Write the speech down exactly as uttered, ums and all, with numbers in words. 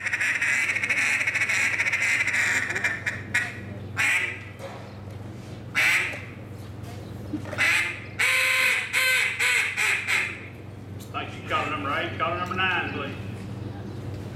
Like you call number eight, call number nine, please.